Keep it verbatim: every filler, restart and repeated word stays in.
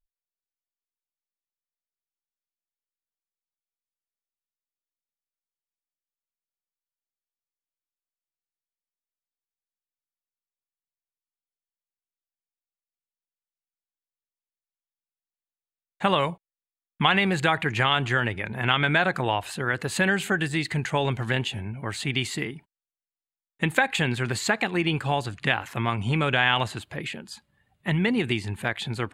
Hello, my name is Doctor John Jernigan, and I'm a medical officer at the Centers for Disease Control and Prevention, or C D C. Infections are the second leading cause of death among hemodialysis patients, and many of these infections are